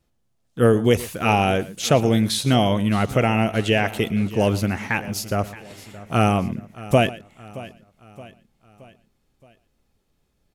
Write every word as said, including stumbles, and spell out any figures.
or with uh, shoveling snow. You know, I put on a, a jacket and gloves and a hat and stuff. Um, but